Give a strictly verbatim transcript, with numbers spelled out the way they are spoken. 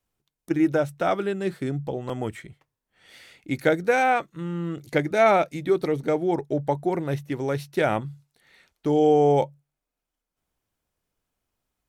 предоставленных им полномочий. И когда, когда идет разговор о покорности властям, то